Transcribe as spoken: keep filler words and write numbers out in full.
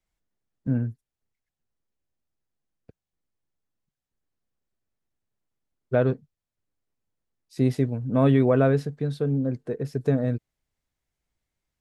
Mm, claro, sí, sí, pues. No, yo igual a veces pienso en el te- ese tema,